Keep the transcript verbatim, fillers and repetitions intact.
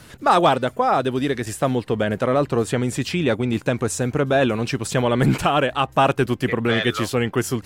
Ma guarda, qua devo dire che si sta molto bene. Tra l'altro siamo in Sicilia, quindi il tempo è sempre bello, non ci possiamo lamentare, a parte tutti che i problemi bello. che ci sono in,